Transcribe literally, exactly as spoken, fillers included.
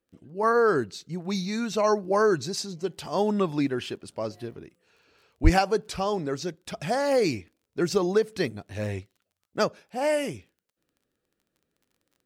Words. You, we use our words. This is the tone of leadership is positivity. We have a tone. There's a, t- hey, there's a lifting. Hey, no, hey.